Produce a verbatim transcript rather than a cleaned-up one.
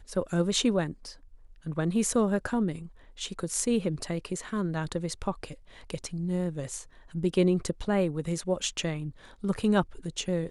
So over she went, and when he saw her coming, she could see him take his hand out of his pocket, getting nervous, and beginning to play with his watch chain, looking up at the church.